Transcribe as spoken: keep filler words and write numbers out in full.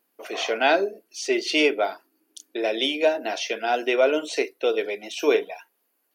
Profesional se lleva la Liga Nacional de Baloncesto de Venezuela.